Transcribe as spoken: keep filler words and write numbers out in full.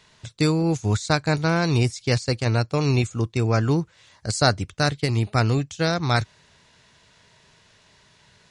Teo voasakana ny hetsika saika nataony ny filoha teo aloha sady mpitarika ny mpanohitra Marc